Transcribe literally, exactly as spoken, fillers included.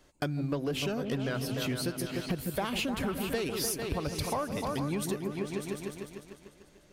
A militia in Massachusetts had fashioned her face upon a target and used it